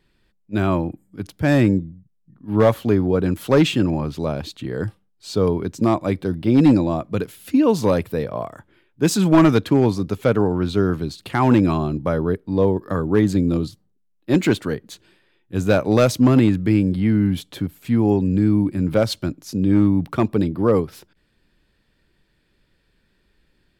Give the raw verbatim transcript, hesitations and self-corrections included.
Now, it's paying roughly what inflation was last year, so it's not like they're gaining a lot, but it feels like they are. This is one of the tools that the Federal Reserve is counting on by ra- low, or raising those interest rates, is that less money is being used to fuel new investments, new company growth.